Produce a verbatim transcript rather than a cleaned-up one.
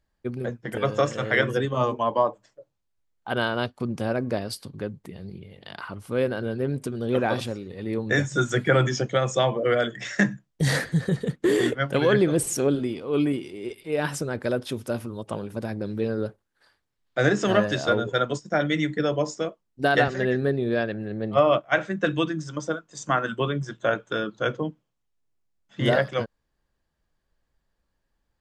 جبنة انت جربت اصلا آه، حاجات غريبة زبادي. مع بعض؟ انا انا كنت هرجع يا اسطى بجد، يعني حرفيا انا نمت من غير عشاء خلاص، ال- اليوم ده. انسى الذاكرة دي، شكلها صعب قوي عليك. طب الميموري دي قول لي خلاص. بس، قول لي قول لي ايه احسن اكلات شفتها في المطعم اللي فتح جنبنا ده؟ انا لسه ما آه، رحتش، انا او فانا بصيت على المنيو كده بصة. لا يعني لا، في من حاجات. المنيو، يعني من المنيو. اه، عارف انت البودنجز مثلا؟ تسمع عن البودنجز بتاعت بتاعتهم؟ في لا. اكلة